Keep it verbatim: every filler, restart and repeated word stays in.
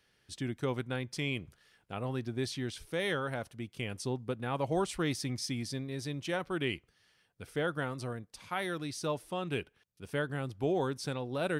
due to COVID nineteen. Not only did this year's fair have to be canceled, but now the horse racing season is in jeopardy. The fairgrounds are entirely self-funded. The fairgrounds board sent a letter